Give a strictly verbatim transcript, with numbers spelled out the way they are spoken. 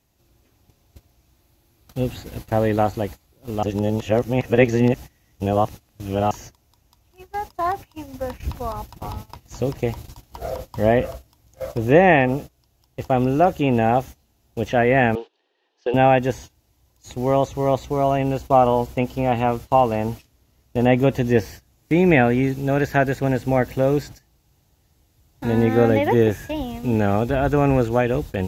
Oops, it probably lost like a lot of sharp me. Berek nela wraz. It's okay, right? Then, if I'm lucky enough, which I am, so now I just swirl, swirl, swirl in this bottle, thinking I have pollen. Then I go to this female. You notice how this one is more closed? And then you go like uh, this. The no, the other one was wide open.